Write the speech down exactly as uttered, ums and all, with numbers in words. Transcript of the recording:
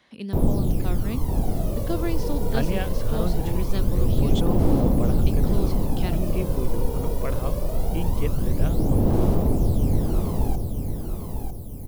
in a fallen covering. The covering so dusty is supposed to resemble a huge coffin enclosed in a catapult.